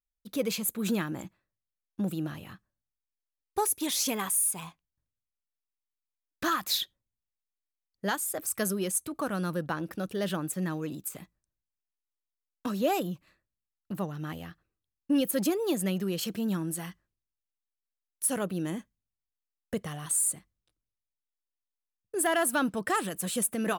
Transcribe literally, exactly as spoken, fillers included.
i kiedy się spóźniamy, mówi Maja. Pospiesz się, Lasse. Patrz! Lasse wskazuje stukoronowy banknot leżący na ulicy. Ojej! woła Maja. Niecodziennie znajduje się pieniądze. Co robimy? Pyta Lasse. Zaraz wam pokażę, co się z tym robi.